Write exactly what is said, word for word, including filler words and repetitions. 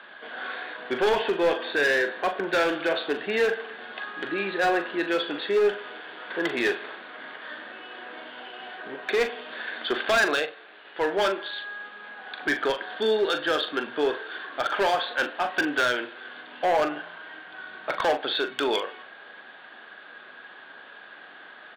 We've also got uh, up and down adjustment here, with these Allen key adjustments here and here. Okay, so finally, for once, we've got full adjustment both across and up and down on a composite door.